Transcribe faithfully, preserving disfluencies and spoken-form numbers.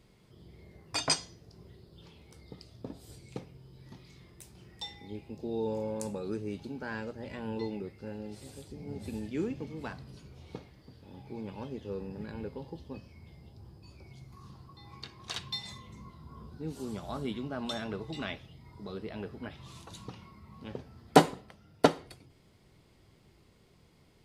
Như con cua bự thì chúng ta có thể ăn luôn được cái, cái, cái chân dưới không các bạn. Cua nhỏ thì thường mình ăn được có khúc thôi. Nếu cua nhỏ thì chúng ta mới ăn được có khúc này, cua bự thì ăn được khúc này.